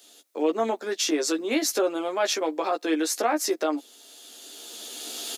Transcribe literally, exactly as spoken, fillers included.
в одному ключі. З однієї сторони ми бачимо багато ілюстрацій, там